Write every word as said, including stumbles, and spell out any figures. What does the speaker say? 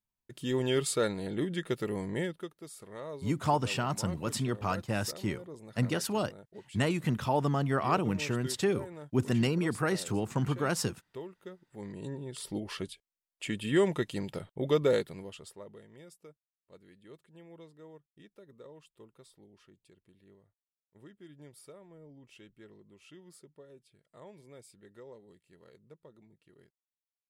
Такие универсальные люди, которые умеют как-то сразу... You call the shots on what's in your podcast queue. And guess what? Now you can call them on your auto insurance too, with the Name Your Price tool from Progressive. Только в умении слушать. Чутьем каким-то угадает он ваше слабое место, подведет к нему разговор, и тогда уж только слушает терпеливо. Вы перед ним самые лучшие перлы души высыпаете, а он, зная себе, головой кивает да погмыкивает.